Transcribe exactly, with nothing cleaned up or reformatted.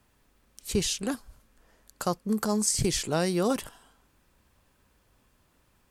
Kisle. Katten kan kisla i år.